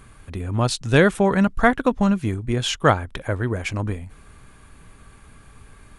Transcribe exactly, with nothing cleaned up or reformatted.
idea must therefore, in a practical point of view, be ascribed to every rational being.